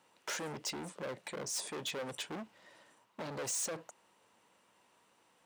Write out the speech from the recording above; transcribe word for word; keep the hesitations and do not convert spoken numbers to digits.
primitive, like uh, sphere geometry, and I set